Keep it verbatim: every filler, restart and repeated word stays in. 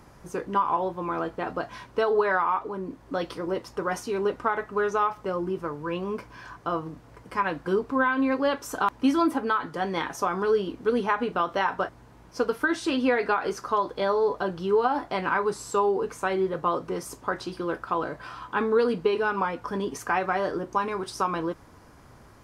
not all of them are like that, but they'll wear off when like your lips, the rest of your lip product wears off. They'll leave a ring of kind of goop around your lips. Uh, these ones have not done that, so I'm really really happy about that. But so the first shade here I got is called El Agua, and I was so excited about this particular color. I'm really big on my Clinique Sky Violet lip liner, which is on my lip.